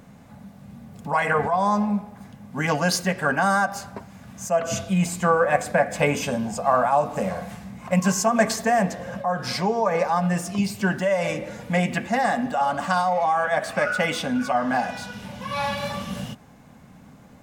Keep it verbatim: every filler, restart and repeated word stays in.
Right or wrong, realistic or not, such Easter expectations are out there. And to some extent, our joy on this Easter day may depend on how our expectations are met.